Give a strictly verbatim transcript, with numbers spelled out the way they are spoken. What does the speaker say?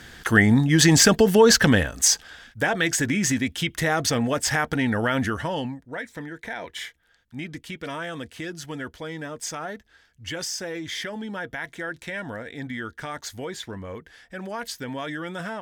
screen using simple voice commands. That makes it easy to keep tabs on what's happening around your home right from your couch. Need to keep an eye on the kids when they're playing outside? Just say, "Show me my backyard camera" into your Cox voice remote and watch them while you're in the house.